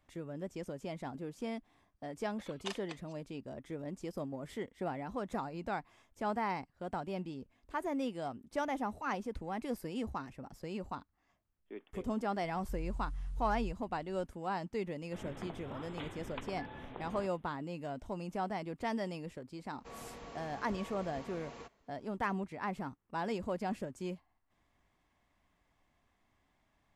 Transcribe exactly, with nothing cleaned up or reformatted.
指纹的解锁键上，就是先呃将手机设置成为这个指纹解锁模式，是吧？然后找一段胶带和导电笔，它在那个胶带上画一些图案，这个随意画是吧？随意画。普通胶带，然后随意画，画完以后把这个图案对准那个手机指纹的那个解锁键，然后又把那个透明胶带就粘在那个手机上，呃，按您说的，就是呃用大拇指按上，完了以后将手机